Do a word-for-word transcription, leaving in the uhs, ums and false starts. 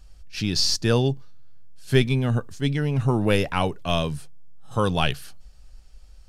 She is still figuring her, figuring her way out of her life.